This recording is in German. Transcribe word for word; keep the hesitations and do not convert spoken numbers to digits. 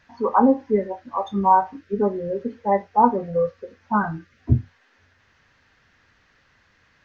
du alle Zigarettenautomaten über die Möglichkeit, bargeldlos zu bezahlen.